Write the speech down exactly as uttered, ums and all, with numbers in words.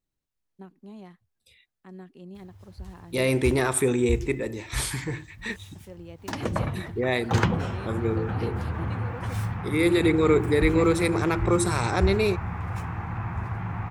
anaknya ya. Anak ini anak perusahaan. Ya intinya affiliated aja. Affiliated aja. Ya itu. Affiliated. Iya jadi ngurus jadi ngurusin anak perusahaan ini.